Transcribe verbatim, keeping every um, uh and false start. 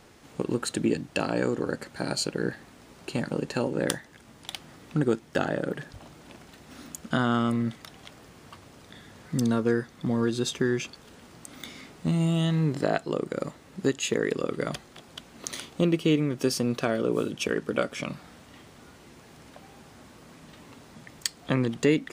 what looks to be a diode or a capacitor. Can't really tell there. I'm going to go with diode. Um, another, more resistors. And that logo, the Cherry logo, indicating that this entirely was a Cherry production. And the date